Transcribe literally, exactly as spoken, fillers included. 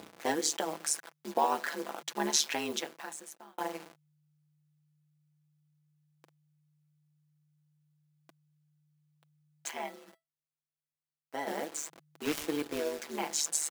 Those dogs bark a lot when a stranger passes by. ten. Birds usually build nests